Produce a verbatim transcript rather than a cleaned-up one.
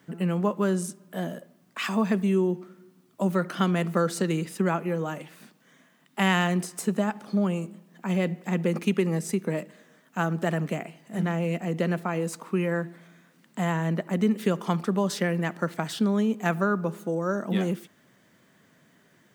You know, what was, uh, how have you overcome adversity throughout your life? And to that point, I had had been keeping a secret um, that I'm gay, and I identify as queer, and I didn't feel comfortable sharing that professionally ever before. Only yeah. if